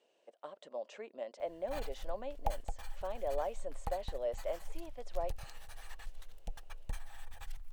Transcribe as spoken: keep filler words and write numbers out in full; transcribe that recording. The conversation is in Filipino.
with optimal treatment and no additional maintenance. Find a licensed specialist and see if it's right.